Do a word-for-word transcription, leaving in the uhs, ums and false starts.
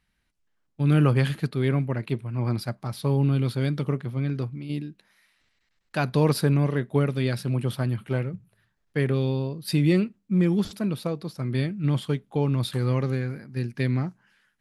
Uno de los viajes que tuvieron por aquí, pues no, bueno, o sea, pasó uno de los eventos, creo que fue en el dos mil catorce, no recuerdo, y hace muchos años, claro. Pero si bien me gustan los autos también, no soy conocedor de- del tema,